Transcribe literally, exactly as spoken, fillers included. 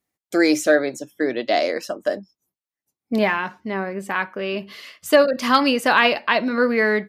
three servings of fruit a day or something. Yeah, no, exactly. So tell me, so I, I remember we were